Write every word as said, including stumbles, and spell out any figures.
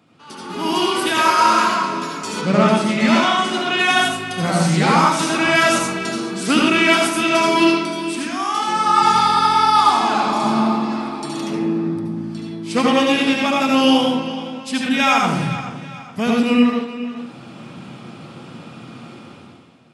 Șobolonii din Patanul Ciprian pentru